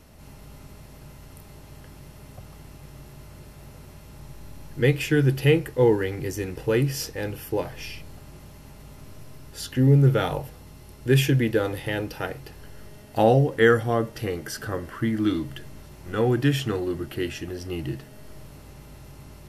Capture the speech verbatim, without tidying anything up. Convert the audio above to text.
Make sure the tank O-ring is in place and flush. Screw in the valve. This should be done hand tight. All AirHog tanks come pre-lubed. No additional lubrication is needed.